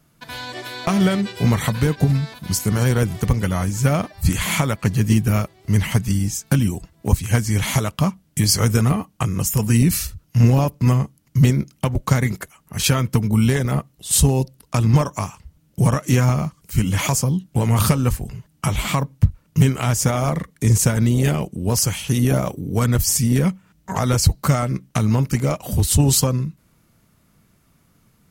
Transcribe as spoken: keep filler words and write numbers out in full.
أهلا ومرحبا بكم مستمعي راديو دبنجة الأعزاء في حلقة جديدة من حديث اليوم. وفي هذه الحلقة يسعدنا أن نستضيف مواطنة من أبو كارينكا عشان تنقل لنا صوت المرأة ورأيها في اللي حصل وما خلفه الحرب من آثار إنسانية وصحية ونفسية على سكان المنطقة خصوصا